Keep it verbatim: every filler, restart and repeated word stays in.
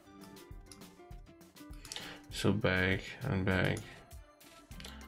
So back and back.